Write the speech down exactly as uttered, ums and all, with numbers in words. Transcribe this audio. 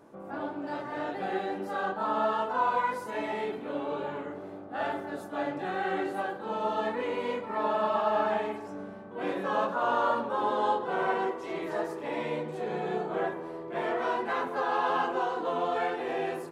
From the heavens above our Savior left the splendors of glory bright. With a humble birth Jesus came to earth. Maranatha, the Lord is